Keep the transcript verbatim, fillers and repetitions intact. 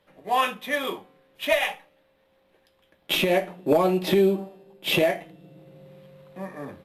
One, two, check. Check, one, two, check. Mm-mm.